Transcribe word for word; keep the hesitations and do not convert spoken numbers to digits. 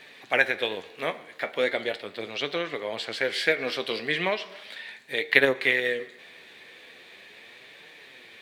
aparece todo, ¿no? Puede cambiar todo. Entonces nosotros lo que vamos a hacer es ser nosotros mismos. Eh, creo que